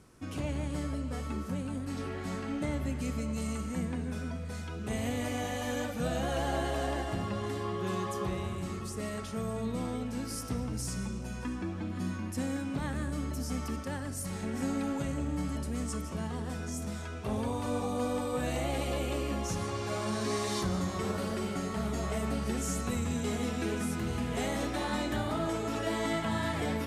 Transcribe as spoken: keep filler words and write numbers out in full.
Caring but the wind, never giving in, never. But waves that roll on the stormy sea turn mountains into dust, the wind that wins at last. Always going on endlessly, and I know that I have